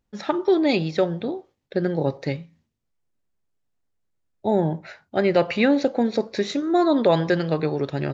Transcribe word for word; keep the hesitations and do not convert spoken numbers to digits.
삼분의 이 정도 되는 것 같아. 어, 아니, 나 비욘세 콘서트 십만 원도 안 되는 가격으로 다녀왔어.